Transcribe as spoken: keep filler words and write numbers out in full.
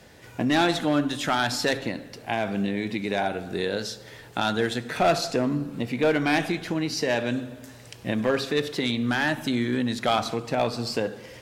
And now he's going to try a second avenue to get out of this. Uh, there's a custom. If you go to Matthew twenty-seven and verse fifteen, Matthew in his gospel tells us that